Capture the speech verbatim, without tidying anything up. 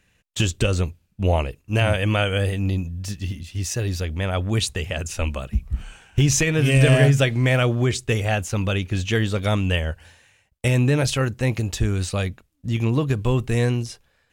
just doesn't want it. Now, in my, and he said, he's like, man, I wish they had somebody. He's saying it yeah. different. He's like, man, I wish they had somebody, because Jerry's like, I'm there. And then I started thinking, too, it's like, you can look at both ends.